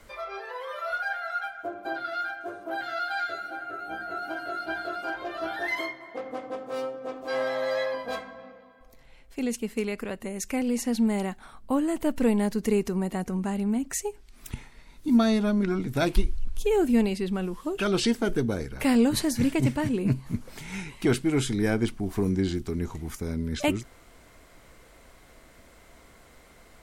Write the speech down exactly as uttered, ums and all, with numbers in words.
Φίλες και φίλοι ακροατές, καλή σας μέρα. Όλα τα πρωινά του Τρίτου μετά τον Πάρη Μέξη. Η Μάιρα Μιλολιδάκη και ο Διονύσης Μαλούχος. Καλώς ήρθατε, Μάιρα. Καλώς σας βρήκα και πάλι. Και ο Σπύρος Ηλιάδης που φροντίζει τον ήχο που φτάνει στους... Ε...